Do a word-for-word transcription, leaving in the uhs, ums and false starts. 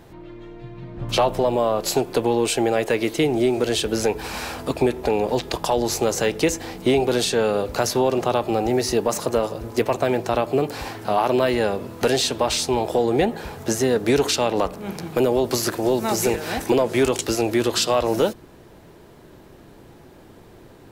Жалпылама түсінікті болу үшін мен айта кетейін, ең бірінші біздің үкіметтің ұлттық қаулысына сәйкес, ең бірінші кәсіпорын тарапынан немесе басқа да департамент тарапынан арнайы бірінші басшының қолымен бізде бұйрық шығарылады. Міне ол біздің, ол біздің, мынау бұйрық біздің бұйрық шығарылды.